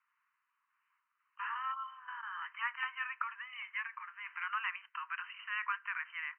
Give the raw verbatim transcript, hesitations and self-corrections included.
Ah, ya, ya, ya recordé, ya recordé, pero no la he visto, pero sí sé a cuál te refieres.